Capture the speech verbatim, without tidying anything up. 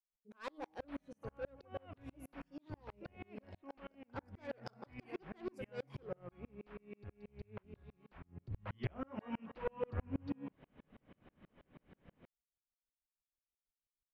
بعلق قوي في الذاكره كده، بحس فيها يعني اكتر اكتر حاجه بتعمل ذكريات حلوه.